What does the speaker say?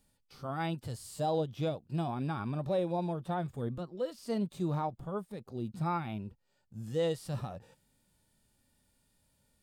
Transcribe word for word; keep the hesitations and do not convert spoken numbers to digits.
trying to sell a joke. No, I'm not. I'm going to play it one more time for you. But listen to how perfectly timed this uh,